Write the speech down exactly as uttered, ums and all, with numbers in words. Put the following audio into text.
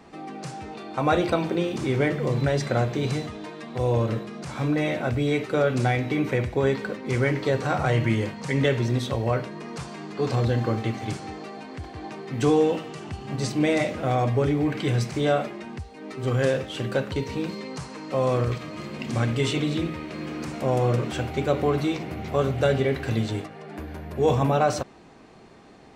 हमारी company event organise कराती है और हमने अभी एक नाइनटीन फेब को एक इवेंट किया था आई बी ए India business award two thousand twenty three, जो जिसमें बॉलीवुड की हस्तियां जो है शिरकत की थी और भाग्यश्री जी और शक्ति कपूर जी और द ग्रेट खली जी, वो हमारा